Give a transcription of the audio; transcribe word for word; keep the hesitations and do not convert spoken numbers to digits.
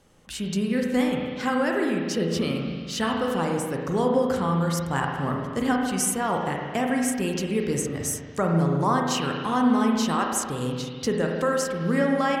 You do your thing, however you cha-ching. Shopify is the global commerce platform that helps you sell at every stage of your business. From the launch your online shop stage to the first real-life